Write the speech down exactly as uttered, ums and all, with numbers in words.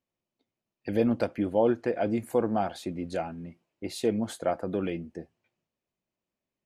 È venuta più volte ad informarsi di Gianni e si è mostrata dolente.